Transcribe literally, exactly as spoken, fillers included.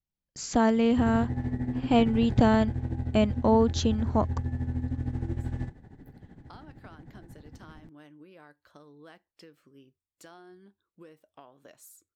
Saleha, Henry Tan, and Ow Chin Hock. Omicron comes at a time when we are collectively done with all this.